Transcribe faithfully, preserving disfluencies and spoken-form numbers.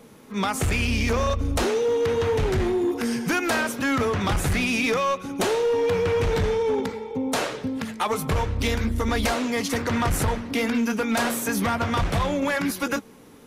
My C E O, ooh, the master of my C E O, ooh. I was broken from a young age, taking my soak into the masses, writing my poems for the